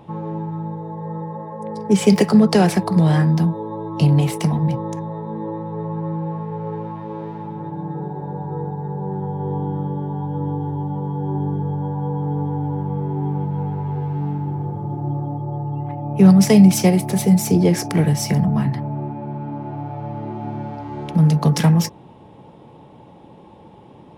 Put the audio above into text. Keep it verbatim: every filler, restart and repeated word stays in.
Y siente cómo te vas acomodando en este momento. Y vamos a iniciar esta sencilla exploración humana, donde encontramos